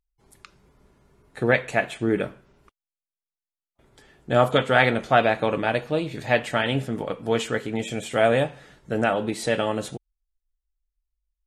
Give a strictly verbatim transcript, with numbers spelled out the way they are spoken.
Correct catch, Ruder. Now I've got Dragon to play back automatically. If you've had training from Voice Recognition Australia, then that will be set on as well.